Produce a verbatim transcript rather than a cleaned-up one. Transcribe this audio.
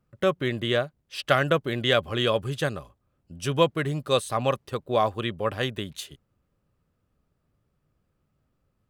Startup India, standup India ଭଳି ଅଭିଯାନ ଯୁବପିଢ଼ିଙ୍କ ସାମର୍ଥ୍ୟକୁ ଆହୁରି ବଢ଼ାଇ ଦେଇଛି ।